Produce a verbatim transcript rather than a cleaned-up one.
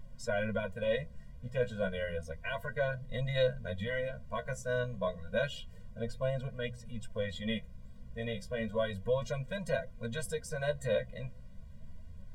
excited about today. He touches on areas like Africa, India, Nigeria, Pakistan, Bangladesh, and explains what makes each place unique. Then he explains why he's bullish on fintech, logistics, and edtech, and